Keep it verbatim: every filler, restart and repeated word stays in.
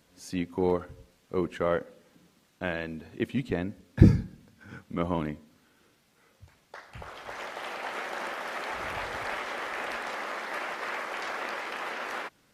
Secor, Ochart, and if you can, Mahoney.